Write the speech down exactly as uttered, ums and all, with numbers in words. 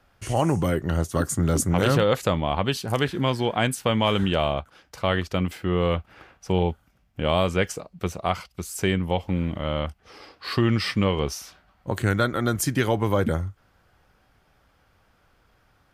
Pornobalken hast wachsen lassen. Habe ne? ich ja öfter mal. Habe ich, hab ich immer so ein, zwei Mal im Jahr. Trage ich dann für so ja sechs bis acht bis zehn Wochen äh, schön Schnörres. Okay, und dann, und dann zieht die Raupe weiter.